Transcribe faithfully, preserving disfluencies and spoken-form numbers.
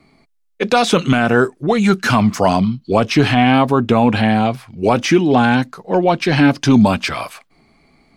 It doesn't matter where you come from, what you have or don't have, what you lack or what you have too much of.